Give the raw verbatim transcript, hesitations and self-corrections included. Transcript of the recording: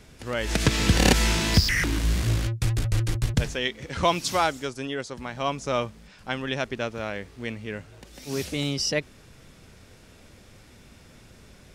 Great. Let's say home tribe because the nearest of my home, so I'm really happy that I win here. We finished second.